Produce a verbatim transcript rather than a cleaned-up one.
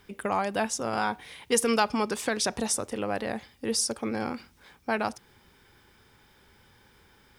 glad i det, så hvis de da på en måte føler seg presset til å være russ, så kan det jo være det at